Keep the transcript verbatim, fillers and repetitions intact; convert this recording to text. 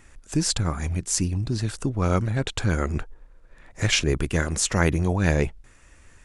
This time it seemed as if the worm had turned. Eshley began striding away.